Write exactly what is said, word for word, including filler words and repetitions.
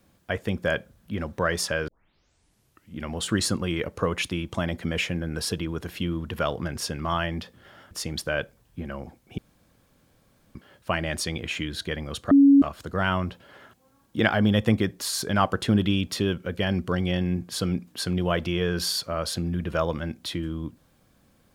I think that, you know, Bryce has, you know, most recently approached the Planning Commission and the city with a few developments in mind. It seems that, you know, he, financing issues, getting those projects off the ground. You know, I mean, I think it's an opportunity to, again, bring in some some new ideas, uh, some new development to